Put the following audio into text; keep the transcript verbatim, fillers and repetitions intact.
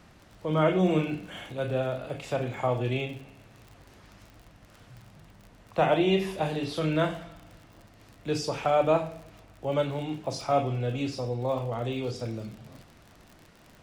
ومعلوم لدى أكثر الحاضرين تعريف أهل السنة للصحابة ومن هم أصحاب النبي صلى الله عليه وسلم.